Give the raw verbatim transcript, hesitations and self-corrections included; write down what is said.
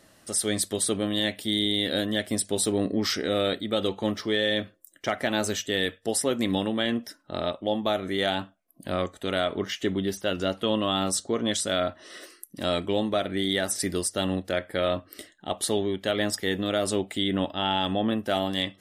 sa svojím spôsobom nejaký, nejakým spôsobom už iba dokončuje. Čaká nás ešte posledný monument, Lombardia, ktorá určite bude stáť za to. No a skôr než sa k Lombardii jazdci dostanú, tak absolvujú talianske jednorázovky. No a momentálne